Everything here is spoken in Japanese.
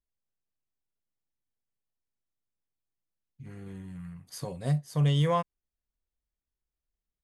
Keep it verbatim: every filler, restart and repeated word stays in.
うーん、そうね。それ言わん、